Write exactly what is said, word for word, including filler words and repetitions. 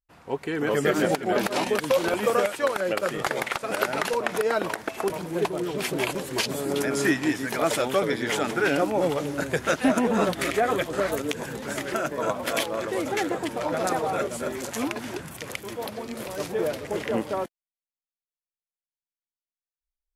Ok, merci. Okay, merci. Restauration a été ça, c'est d'abord l'idéal. Merci, c'est grâce à toi que j'ai chanté. Hein.